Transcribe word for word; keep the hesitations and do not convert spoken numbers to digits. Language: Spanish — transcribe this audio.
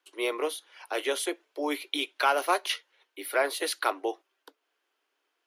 miembros a Josep Puig i Cadafalch y Francesc Cambó.